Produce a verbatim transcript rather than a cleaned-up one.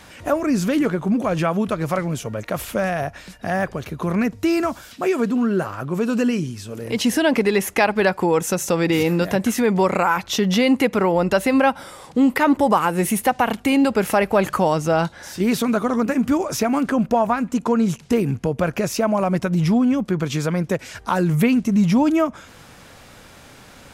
È un risveglio che comunque ha già avuto a che fare con il suo bel caffè, eh, qualche cornettino, ma io vedo un lago, vedo delle isole. E ci sono anche delle scarpe da corsa, sto vedendo, eh. tantissime borracce, gente pronta, sembra un campo base, si sta partendo per fare qualcosa. Sì, sono d'accordo con te, in più siamo anche un po' avanti con il tempo, perché siamo alla metà di giugno, più precisamente al venti di giugno.